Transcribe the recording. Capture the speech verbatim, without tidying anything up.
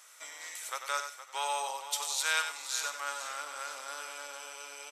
فقط با تو زمزمه